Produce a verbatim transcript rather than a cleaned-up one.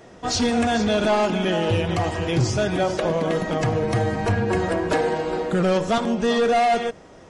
چنن راغلي مخلص لپټو کړه غم دې رات